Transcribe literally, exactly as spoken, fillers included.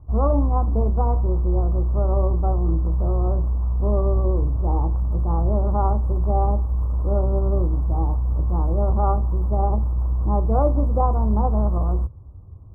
Pulling up the Parker's heels is for old bones to sore. Whoa, Jack, it's all your horses, Jack. Whoa, Jack, it's all your horses, Jack. Now George has got another horse.